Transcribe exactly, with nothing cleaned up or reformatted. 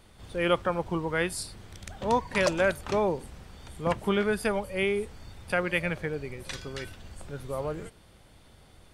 so এই লকটা আমরা খুলবো guys okay let's go lock খুলে ফেলছে এবং এই চাবিটা এখানে ফেলে দিই গাইস তো ওয়েট লেটস গো আবার